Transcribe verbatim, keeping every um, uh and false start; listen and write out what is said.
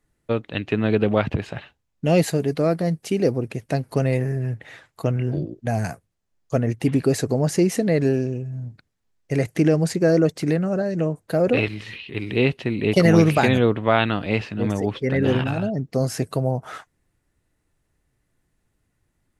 Entiendo que te pueda estresar. No, y sobre todo acá en Chile, porque están con el, con Uh, la, con el típico eso, ¿cómo se dice? El, el estilo de música de los chilenos ahora, de los cabros, El, el este, el- eh, género como el urbano. género urbano, ese no me Ese gusta género urbano, nada. entonces como